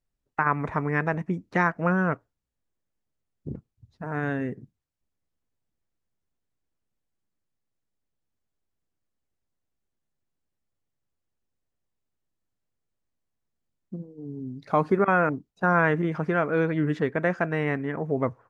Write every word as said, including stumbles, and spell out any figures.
ตามมาทำงานได้นะพี่ยากมากใช่อืมเขาคิดว่าใช่พี่เขาคิดว่าเอออยู่เฉยๆก็ได้คะแนนเนี้ยโอ้โหแบบ